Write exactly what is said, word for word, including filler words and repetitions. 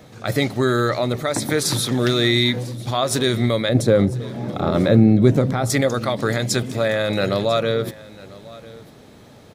I think we're on the precipice of some really positive momentum. Um, and with our Passing of our comprehensive plan and a lot of